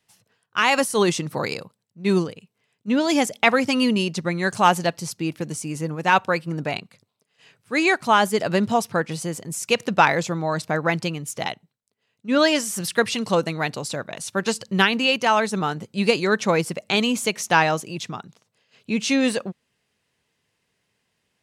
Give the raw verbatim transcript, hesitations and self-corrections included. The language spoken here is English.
I have a solution for you. Nuuly. Nuuly has everything you need to bring your closet up to speed for the season without breaking the bank. Free your closet of impulse purchases and skip the buyer's remorse by renting instead. Nuuly is a subscription clothing rental service. For just ninety-eight dollars a month, you get your choice of any six styles each month. You choose